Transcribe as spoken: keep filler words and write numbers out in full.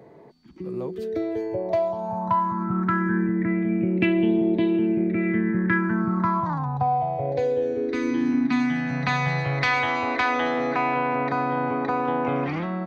Dat loopt.